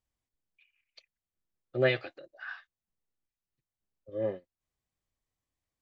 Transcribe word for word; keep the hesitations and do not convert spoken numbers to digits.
そんな良かったんだ。うん。